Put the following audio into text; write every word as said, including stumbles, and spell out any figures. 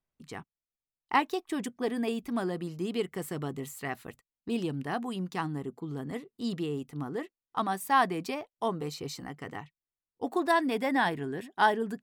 Erkek çocukların eğitim alabildiği bir kasabadır Stratford. William da bu imkanları kullanır, iyi bir eğitim alır ama sadece on beş yaşına kadar. Okuldan neden ayrılır? Ayrıldık